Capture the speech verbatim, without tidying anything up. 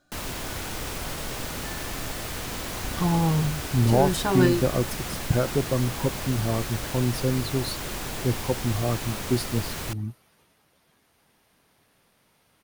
North diente als Experte beim Copenhagen Consensus der Copenhagen Business School.